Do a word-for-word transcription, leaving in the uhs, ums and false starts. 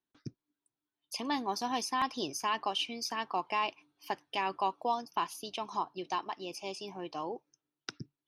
請問我想去沙田沙角邨沙角街佛教覺光法師中學，要搭乜嘢車先去到